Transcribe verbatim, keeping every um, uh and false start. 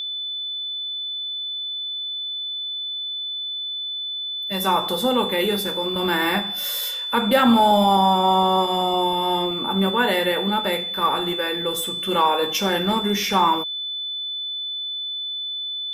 Esatto, solo che io secondo me abbiamo, a mio parere, una pecca a livello strutturale, cioè non riusciamo